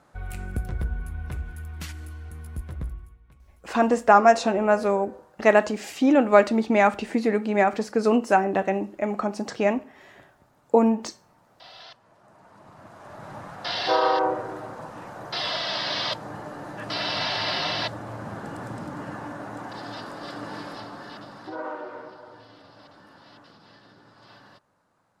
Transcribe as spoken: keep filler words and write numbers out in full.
Fand es damals schon immer so relativ viel und wollte mich mehr auf die Physiologie, mehr auf das Gesundsein darin ähm, konzentrieren. Und